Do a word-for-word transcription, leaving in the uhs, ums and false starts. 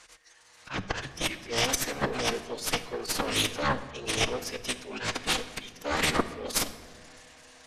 A partir de ese momento se consolidó en el negocio titular de Víctor Raposo.